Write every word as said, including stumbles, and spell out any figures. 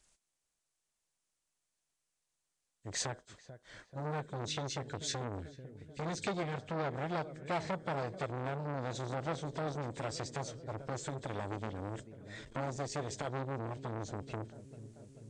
Exacto. Una conciencia que observa. Tienes que llegar tú a abrir la caja para determinar uno de esos dos resultados mientras está superpuesto entre la vida y la muerte. No es decir, está vivo y muerto al mismo tiempo.